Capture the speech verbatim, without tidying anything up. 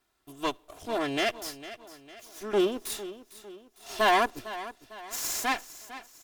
the cornet, flute, harp, sax,